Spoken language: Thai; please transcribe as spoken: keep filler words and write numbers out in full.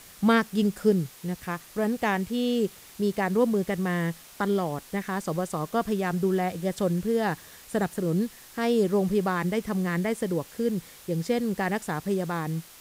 มากยิ่งขึ้นนะคะเพราะฉะนั้นการที่มีการร่วมมือกันมาตลอดนะคะสบสก็พยายามดูแลเอกชนเพื่อสนับสนุนให้โรงพยาบาลได้ทำงานได้สะดวกขึ้นอย่างเช่นการรักษาพยาบาล